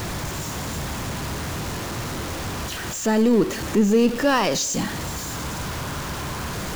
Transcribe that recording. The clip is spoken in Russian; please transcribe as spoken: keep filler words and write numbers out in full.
Салют, ты заикаешься.